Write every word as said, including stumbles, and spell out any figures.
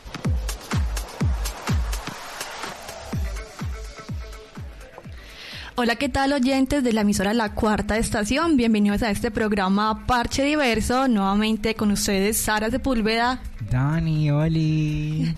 Hola, ¿qué tal, oyentes de la emisora La Cuarta Estación? Bienvenidos a este programa Parche Diverso. Nuevamente con ustedes, Sara Sepúlveda, Dani, Oli